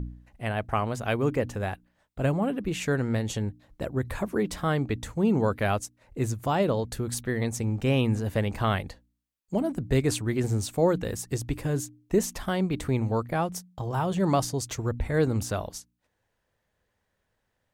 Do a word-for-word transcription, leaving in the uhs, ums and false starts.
And I promise I will get to that. But I wanted to be sure to mention that recovery time between workouts is vital to experiencing gains of any kind. One of the biggest reasons for this is because this time between workouts allows your muscles to repair themselves.